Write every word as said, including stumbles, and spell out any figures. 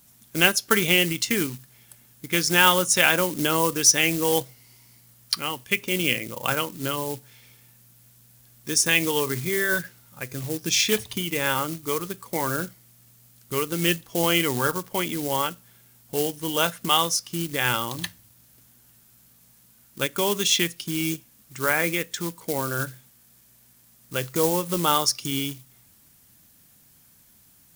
And that's pretty handy too, because now let's say I don't know this angle. I'll pick any angle. I don't know this angle over here. I can hold the shift key down, go to the corner, go to the midpoint or wherever point you want, hold the left mouse key down, let go of the shift key, drag it to a corner, let go of the mouse key,